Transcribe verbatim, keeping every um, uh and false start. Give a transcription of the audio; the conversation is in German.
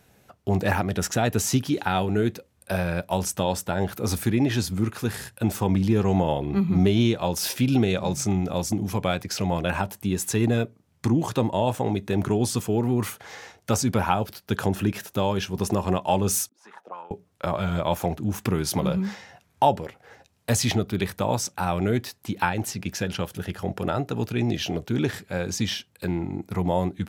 Und er hat mir das gesagt, das sei auch nicht äh, als das denkt. Also für ihn ist es wirklich ein Familienroman. Mhm. Mehr als, viel mehr als ein, als ein Aufarbeitungsroman. Er hat die Szene gebraucht am Anfang mit dem grossen Vorwurf, dass überhaupt der Konflikt da ist, wo das nachher alles sich dran äh, anfängt aufbröseln. Mhm. Aber es ist natürlich das auch nicht die einzige gesellschaftliche Komponente, die drin ist. Natürlich, äh, es ist ein Roman über